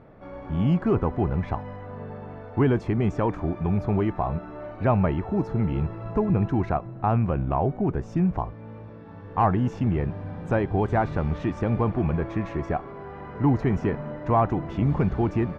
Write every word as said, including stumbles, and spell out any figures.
一个都不能少。为了全面消除农村危房，让每户村民都能住上安稳牢固的新房，二零一七年，在国家省市相关部门的支持下，鹿圈县抓住贫困脱艰、